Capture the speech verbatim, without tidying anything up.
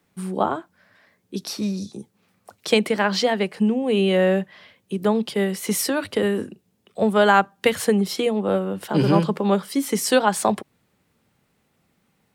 voit et qui, qui interagit avec nous. Et, euh, et donc, euh, c'est sûr qu'on va la personnifier, on va faire mm-hmm. de l'anthropomorphie, c'est sûr à cent pour cent.